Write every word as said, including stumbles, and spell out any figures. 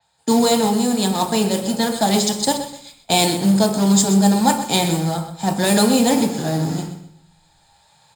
To N होगी और यहाँ पे इधर की तरफ सारे स्ट्रक्चर एन, उनका क्रोमोसोम का नंबर एन होगा। हैप्लॉइड होगी, इधर डिप्लॉइड होगी।